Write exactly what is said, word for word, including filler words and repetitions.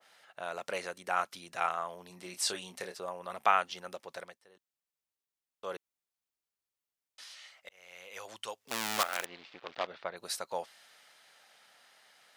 eh, la presa di dati da un indirizzo internet o da una pagina da poter mettere e, e ho avuto un mare di difficoltà per fare questa cosa.